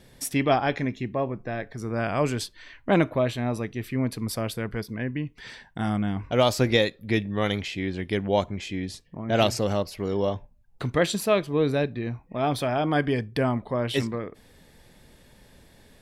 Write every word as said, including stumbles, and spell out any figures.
But I couldn't keep up with that because of that. I was just random question. I was like, if you went to a massage therapist, maybe. I don't know. I'd also get good running shoes or good walking shoes. Walking that shoes. Also helps really well. Compression socks, what does that do? Well, I'm sorry, that might be a dumb question, it's, but